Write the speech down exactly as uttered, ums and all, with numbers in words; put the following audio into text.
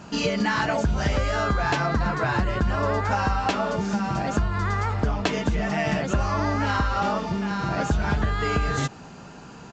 And I don't play around, not riding no cars. Don't get your head blown out. Trying to be a